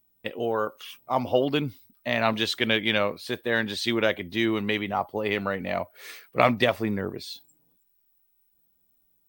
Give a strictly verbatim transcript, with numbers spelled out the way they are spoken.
or I'm holding and I'm just going to, you know, sit there and just see what I could do and maybe not play him right now. But I'm definitely nervous.